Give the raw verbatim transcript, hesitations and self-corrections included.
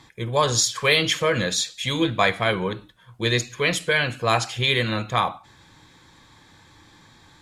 It was a strange furnace, fueled by firewood, with a transparent flask hidden on top.